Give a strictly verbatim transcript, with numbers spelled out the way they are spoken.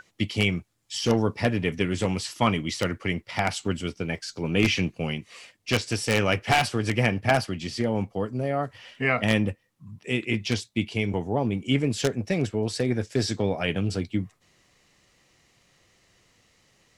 became so repetitive that it was almost funny. We started putting passwords with an exclamation point just to say like passwords again, passwords. You see how important they are? Yeah. And it, it just became overwhelming. Even certain things where we'll say the physical items, like you